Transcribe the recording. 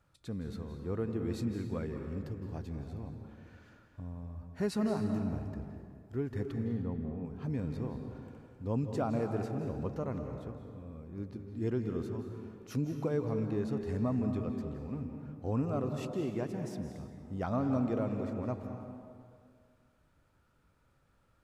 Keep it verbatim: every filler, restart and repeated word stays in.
시점에서 여러 이제 외신들과의 인터뷰 과정에서 어, 해서는 안 될 말들을 대통령이 너무 하면서 넘지 않아야 될 선을 넘었다라는 거죠. 어, 예를, 예를 들어서 중국과의 관계에서 대만 문제 같은 경우는 어느 나라도 쉽게 얘기하지 않습니다. 양안 관계라는 것이 워낙